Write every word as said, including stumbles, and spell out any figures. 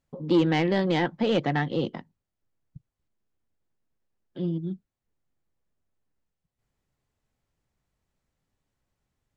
ดีไหมเรื่องเนี้ยพระเอกกับนางเอกอ่ะอืม